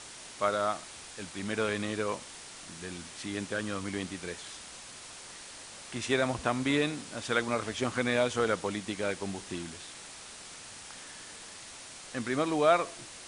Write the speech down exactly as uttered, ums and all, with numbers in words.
para el primero de enero del siguiente año dos mil veintitrés. Quisiéramos también hacer alguna reflexión general sobre la política de combustibles. En primer lugar,